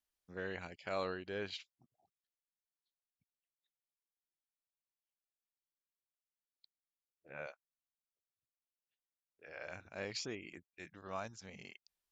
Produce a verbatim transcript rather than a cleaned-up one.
Very high calorie dish. Yeah, yeah. I actually, it, it reminds me.